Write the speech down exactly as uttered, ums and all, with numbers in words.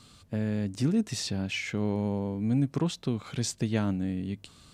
е, ділитися, що ми не просто християни, які